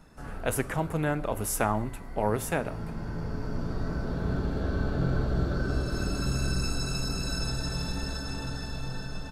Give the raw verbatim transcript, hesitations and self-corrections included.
as a component of a sound or a setup.